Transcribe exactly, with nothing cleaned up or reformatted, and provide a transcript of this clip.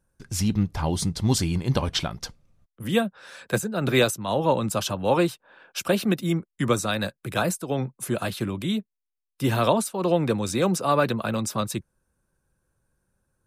siebentausend Museen in Deutschland. Wir, das sind Andreas Maurer und Sascha Worrich, sprechen mit ihm über seine Begeisterung für Archäologie, die Herausforderungen der Museumsarbeit im einundzwanzigsten